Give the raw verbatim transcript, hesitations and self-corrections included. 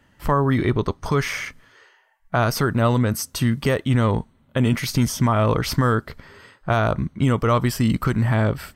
far were you able to push uh, certain elements to get, you know, an interesting smile or smirk? Um, you know, but obviously you couldn't have